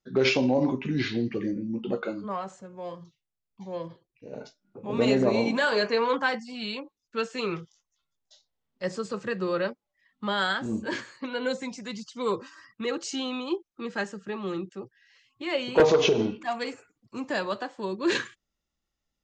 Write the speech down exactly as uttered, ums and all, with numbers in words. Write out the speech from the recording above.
gastronômico, tudo junto ali, né? Muito bacana. Nossa, bom. Bom. É, Bom é bem mesmo. E legal. não, eu tenho vontade de ir. Tipo assim, eu sou sofredora, mas Hum. no no sentido de, tipo, meu time me faz sofrer muito. E Qual é o aí, seu time? talvez. Então, é Botafogo.